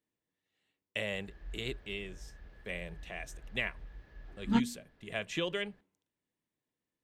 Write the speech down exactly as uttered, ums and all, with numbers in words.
And it is fantastic. Now, like you said, do you have children?